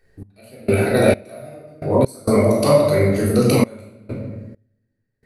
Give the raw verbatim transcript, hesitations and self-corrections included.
الحاجة لعبتها وأنا لسه كنا بطل كان في فضلت